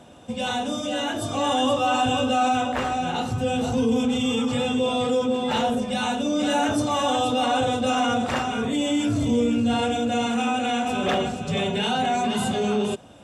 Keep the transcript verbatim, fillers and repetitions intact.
گلویت ها برادر رخت خونی که برون از گلویت ها برادر ریخ خون در دهنت رفت جگرم سوز